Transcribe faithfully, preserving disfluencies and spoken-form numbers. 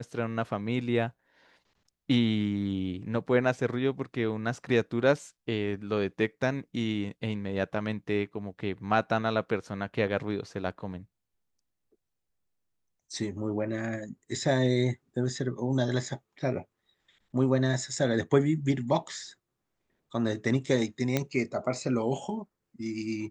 muestran una familia y no pueden hacer ruido porque unas criaturas eh, lo detectan y, e inmediatamente como que matan a la persona que haga ruido, se la comen. Sí, muy buena. Esa es- debe ser una de las sagas. Muy buena esa saga. Después vi Bird Box, donde tenían que, tenían que taparse los ojos y